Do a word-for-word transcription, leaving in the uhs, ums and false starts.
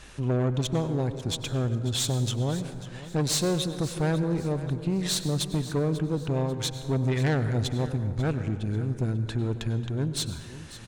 Lord does not like this turn of the son's wife, and says that the family of the geese must be going to the dogs when the heir has nothing better to do than to attend to insects.